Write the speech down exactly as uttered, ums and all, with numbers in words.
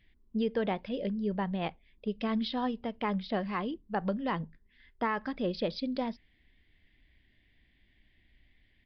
Như tôi đã thấy ở nhiều bà mẹ, thì càng soi ta càng sợ hãi và bấn loạn. Ta có thể sẽ sinh ra